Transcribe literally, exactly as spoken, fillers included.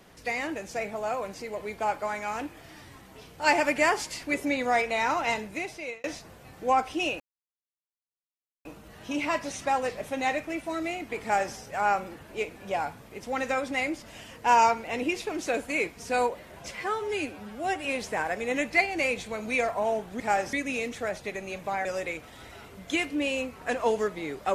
stand and say hello and see what we've got going on. I have a guest with me right now, and this is Joaquin. He had to spell it phonetically for me because, um, it, yeah, it's one of those names. Um, and he's from Sothip. So tell me, what is that? I mean, in a day and age when we are all really interested in the environment, give me an overview of